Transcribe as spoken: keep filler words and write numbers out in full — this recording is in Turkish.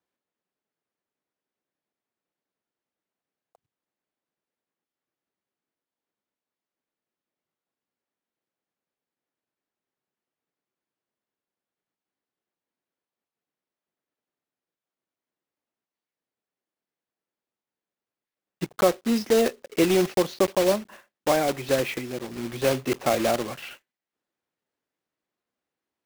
Dikkatli izle, Alien Force'da falan bayağı güzel şeyler oluyor. Güzel detaylar var.